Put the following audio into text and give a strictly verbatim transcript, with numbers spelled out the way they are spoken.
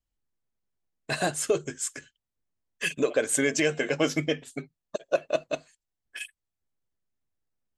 あ、そうですか。どっかですれ違ってるかもしれないですね。